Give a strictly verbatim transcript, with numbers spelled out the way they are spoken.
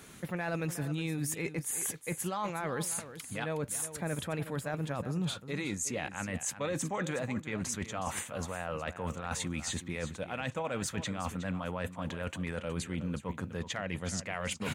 different elements of news. It's it's long hours. You know, it's kind of a twenty-four seven job, isn't it? It is, yeah. And it's well, it's important to I think to be able to switch off as well. Like over the last few weeks, just be able to. And I thought I was switching off, and then my wife pointed out to me that I was reading the book, the Charlie versus Garrett book,